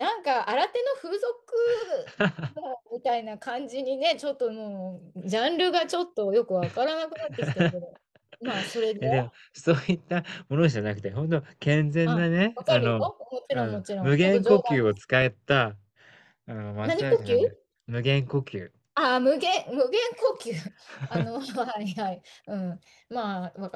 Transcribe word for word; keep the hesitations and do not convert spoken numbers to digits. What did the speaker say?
なんか新手の風俗みたいな感じにね、ちょっともうジャンルがちょっとよくわからなくなってきたけど、まあそれで、え、でも、そういったものじゃなくて、ほんと健全なあ、ね、わかるよ。あの、もちろんもうん、ちろん。無ちょっと限呼冗談。吸を使った、あの、マッ何呼吸サージなんで、無限呼吸。ああ、無限、無限呼吸。あの、はいはい。うん。まあ、わ